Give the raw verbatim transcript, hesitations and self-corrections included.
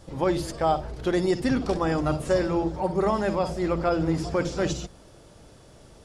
Wojska, które nie tylko mają na celu obronę własnej lokalnej społeczności,